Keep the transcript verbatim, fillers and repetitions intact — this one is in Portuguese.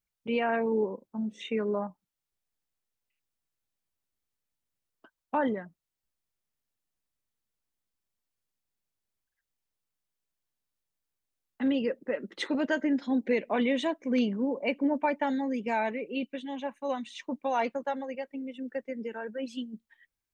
Criar o- a mochila. Olha, amiga, pe- desculpa estar-te a interromper. Olha, eu já te ligo, é que o meu pai está-me a ligar e depois nós já falamos. Desculpa lá, é que ele está-me a ligar, tenho mesmo que atender. Olha, beijinho.